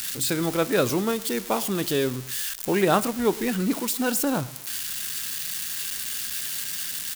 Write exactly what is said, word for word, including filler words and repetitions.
σε δημοκρατία ζούμε και υπάρχουν και πολλοί άνθρωποι οι οποίοι ανήκουν στην αριστερά.